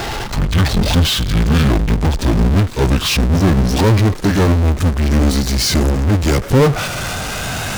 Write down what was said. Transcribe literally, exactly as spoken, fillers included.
Radio Progressif de Bartholomew avec son nouvel ouvrage également publié aux éditions Mediapol.